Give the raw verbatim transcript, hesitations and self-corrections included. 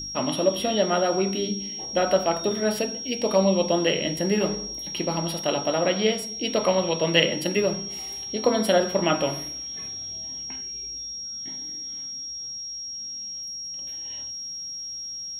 Vamos a la opción llamada W P Data Factory Reset y tocamos botón de encendido. Aquí bajamos hasta la palabra Yes y tocamos botón de encendido y comenzará el formato.